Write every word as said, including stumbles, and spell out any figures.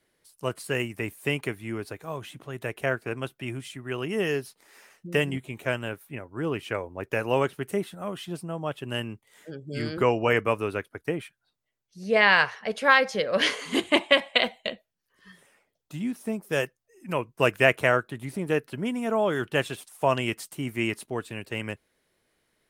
let's say they think of you as like, oh, she played that character, that must be who she really is. Mm-hmm. Then you can kind of, you know, really show them like that low expectation. Oh, she doesn't know much. And then mm-hmm. you go way above those expectations. Yeah, I try to. Do you think that, you know, like that character, do you think that's demeaning at all? Or that's just funny? It's T V, it's sports entertainment.